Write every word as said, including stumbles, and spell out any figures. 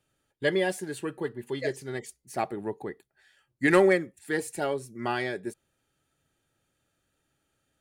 Let me ask you this real quick before you yes. get to the next topic real quick. You know when Fisk tells Maya this